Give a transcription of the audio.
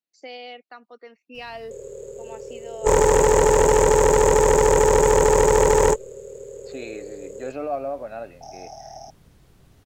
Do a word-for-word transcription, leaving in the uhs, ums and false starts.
ser tan potencial como ha sido. Sí, sí, sí. Yo eso lo hablaba con alguien, que